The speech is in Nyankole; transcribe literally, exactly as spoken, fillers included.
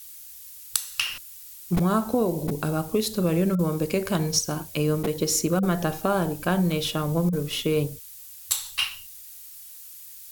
Omwaka ogu abakristo bariyo nibombeka ekanisa eyombekesiibwe amatafaari kandi neshangwa omuri Bushenyi.